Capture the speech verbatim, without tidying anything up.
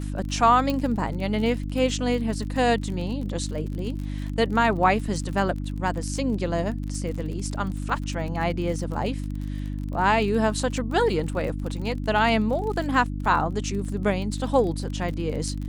a charming companion, and if occasionally it has occurred to me, just lately, that my wife has developed rather singular, to say the least, unflattering ideas of life, why, you have such a brilliant way of putting it that I am more than half proud that you've the brains to hold such ideas,